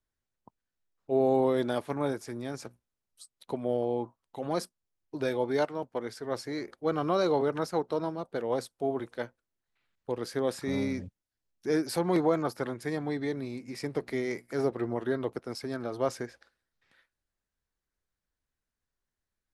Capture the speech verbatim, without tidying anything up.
o en la forma de enseñanza, como, como es de gobierno, por decirlo así, bueno, no de gobierno, es autónoma, pero es pública, por decirlo así, Ah, eh, son muy buenos, te lo enseñan muy bien y, y siento que es lo primordial lo que te enseñan las bases.